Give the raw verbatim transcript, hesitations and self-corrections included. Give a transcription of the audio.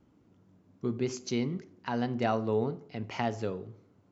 Robitussin Alain Delon and Pezzo